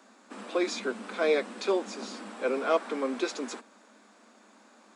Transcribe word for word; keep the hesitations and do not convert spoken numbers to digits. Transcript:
place your kayak tilts is at an optimum distance